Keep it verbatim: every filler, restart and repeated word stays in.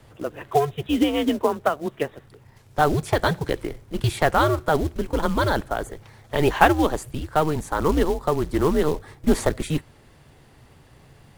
मतलब है, कौन सी चीजें हैं जिनको हम तागूत कह सकते हैं? तागूत शैतान को कहते हैं। देखिए शैतान और तागूत बिल्कुल हम माना अल्फाज हैं, यानी हर वो हस्ती, खा वो इंसानों में हो खा वो जिनों में हो, जो सरकशी